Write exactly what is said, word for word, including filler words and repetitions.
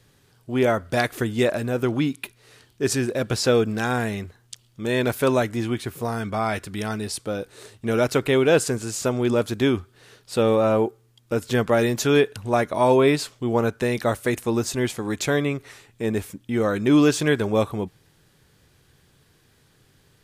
We are back for yet another week. This is episode nine. Man, I feel like these weeks are flying by, to be honest, but you know that's okay with us since it's something we love to do. So uh, let's jump right into it. Like always, we want to thank our faithful listeners for returning, and if you are a new listener, then welcome aboard.